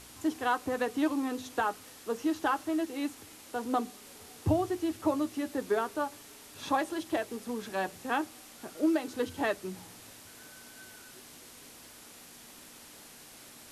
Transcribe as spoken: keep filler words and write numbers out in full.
sich gerade Pervertierungen statt. Was hier stattfindet, ist, dass man positiv konnotierte Wörter Scheußlichkeiten zuschreibt, ja? Unmenschlichkeiten.